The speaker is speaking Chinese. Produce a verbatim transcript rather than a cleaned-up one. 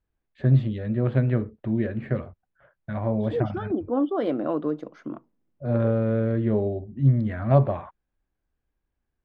申请研究生就读研去了。然后我想着，所以说你工作也没有多久是吗？呃，有一年了吧。